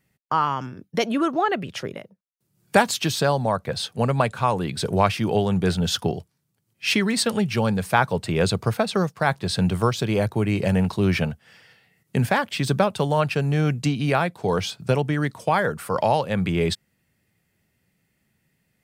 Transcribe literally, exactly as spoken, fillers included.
um, that you would want to be treated. That's Giselle Marcus, one of my colleagues at WashU Olin Business School. She recently joined the faculty as a professor of practice in diversity, equity, and inclusion. In fact, she's about to launch a new D E I course that'll be required for all M B As.